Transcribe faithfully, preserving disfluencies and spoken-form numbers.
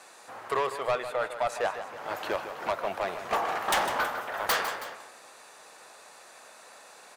Trouxe o Vale Sorte passear. Aqui, ó, uma campainha.